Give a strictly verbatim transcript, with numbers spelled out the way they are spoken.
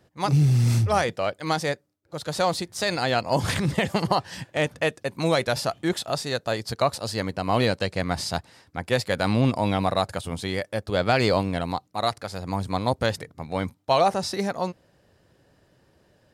Mä laitoin. Mä siihen, koska se on sitten sen ajan ongelma, että et, et mulla ei tässä yksi asia tai itse kaksi asiaa, mitä mä olin jo tekemässä. Mä keskeytän mun ongelman ratkaisun siihen, että tulee väliongelma. Mä ratkaisen sen mahdollisimman nopeasti, että mä voin palata siihen ongelmaan.